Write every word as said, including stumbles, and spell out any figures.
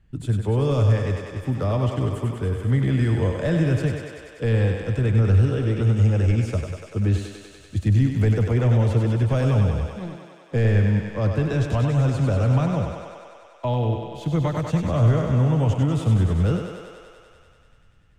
til både at have et, et fuldt arbejdsliv, et fuldt uh, familieliv og alle de der ting. Uh, og det er ikke noget, der hedder i virkeligheden, hænger det hele sammen. Så hvis, hvis dit liv vælter på et område, så vælter det på alle områder. Mm. Uh, og den der strømning har ligesom været der i mange år. Og så kunne jeg bare godt tænke mig at høre med nogle af vores lyttere, som lytter med.